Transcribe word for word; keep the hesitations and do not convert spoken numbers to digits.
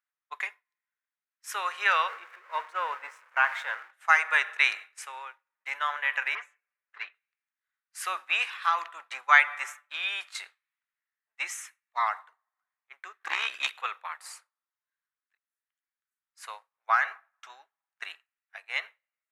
Okay, so here if you observe this fraction five by three, so denominator is three. So we have to divide this each this part into three equal parts. So one, two, three. Again